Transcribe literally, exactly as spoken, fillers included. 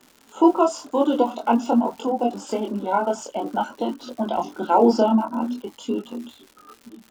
Phokas wurde dort Anfang Oktober desselben Jahres entmachtet und auf grausame Art getötet.